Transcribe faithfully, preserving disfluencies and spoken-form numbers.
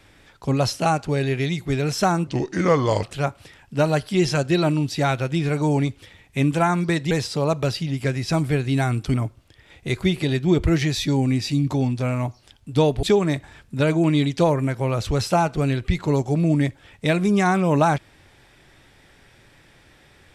con la statua e le reliquie del santo, e dall'altra dalla chiesa dell'Annunziata di Dragoni, entrambe presso la Basilica di San Ferdinando. È qui che le due processioni si incontrano. Dopo l'azione, Dragoni ritorna con la sua statua nel piccolo comune e Alvignano lascia